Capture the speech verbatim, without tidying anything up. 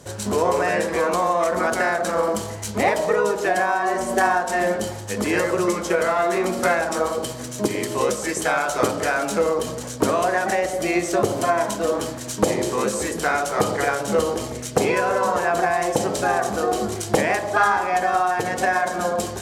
Come il mio amor materno, e brucerà l'estate, ed io brucerò l'inferno. Ti fossi stato accanto, non avresti sofferto. Ti fossi stato accanto, io non avrei sofferto, e pagherò in eterno.